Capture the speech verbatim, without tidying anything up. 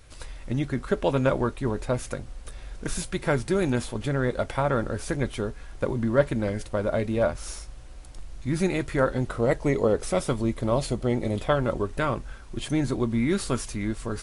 and you could cripple the network you were testing. This is because doing this will generate a pattern or signature that would be recognized by the I D S. Using A P R incorrectly or excessively can also bring an entire network down, which means it would be useless to you for